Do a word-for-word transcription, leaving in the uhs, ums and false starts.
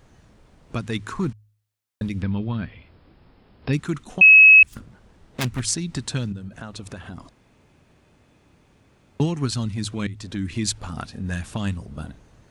But they could sending them away. They could quiet them and proceed to turn them out of the house. The Lord was on his way to do his part in their final ban.